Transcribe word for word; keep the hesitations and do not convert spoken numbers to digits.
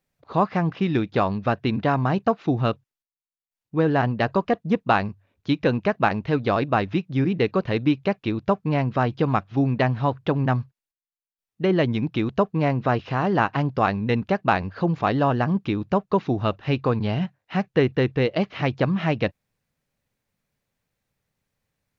Khó khăn khi lựa chọn và tìm ra mái tóc phù hợp. Welland đã có cách giúp bạn, chỉ cần các bạn theo dõi bài viết dưới để có thể biết các kiểu tóc ngang vai cho mặt vuông đang hot trong năm. Đây là những kiểu tóc ngang vai khá là an toàn nên các bạn không phải lo lắng kiểu tóc có phù hợp hay không nhé. H T T P S hai chấm hai gạch